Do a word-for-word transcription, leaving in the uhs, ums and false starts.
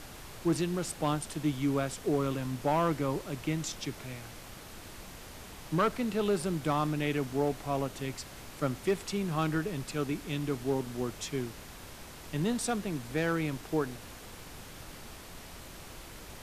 was in response to the U S oil embargo against Japan. Mercantilism dominated world politics from fifteen hundred until the end of World War Two. And then something very important.